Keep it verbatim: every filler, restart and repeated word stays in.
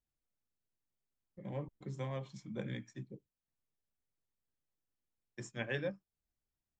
ماركوس ده ما اعرفش صدقني مكسيكا. اسماعيلة.